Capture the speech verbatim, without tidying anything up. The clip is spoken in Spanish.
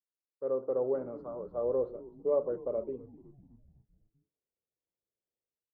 pero, pero buena, sab- sabrosa. Tú, pues, para ti.